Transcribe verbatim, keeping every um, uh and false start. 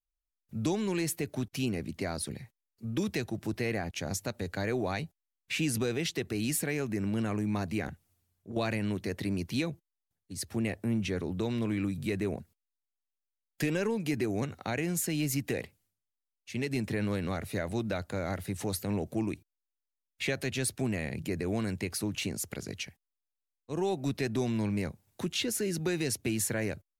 Domnul este cu tine, viteazule. Du-te cu puterea aceasta pe care o ai și izbăvește pe Israel din mâna lui Madian. Oare nu te trimit eu? Îi spune îngerul Domnului lui Gedeon. Tânărul Gedeon are însă ezitări. Cine dintre noi nu ar fi avut dacă ar fi fost în locul lui? Și iată ce spune Gedeon în textul cincisprezece. Rogu-te, Domnul meu, cu ce să izbăvesc pe Israel?